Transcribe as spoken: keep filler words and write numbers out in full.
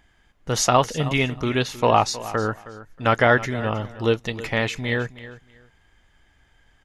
The South Indian Buddhist philosopher Nagarjuna lived in Kashmir.